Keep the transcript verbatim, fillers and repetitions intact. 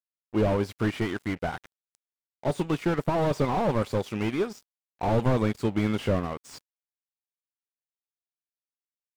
We always appreciate your feedback. Also, be sure to follow us on all of our social medias. All of our links will be in the show notes.